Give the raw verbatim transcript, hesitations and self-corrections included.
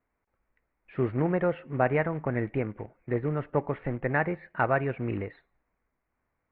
Sus números variaron con el tiempo, desde unos pocos centenares a varios miles.